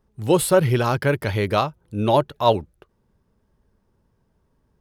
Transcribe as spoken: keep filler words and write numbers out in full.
وہ سر ہلا کر کہے گا 'ناٹ آؤٹ'۔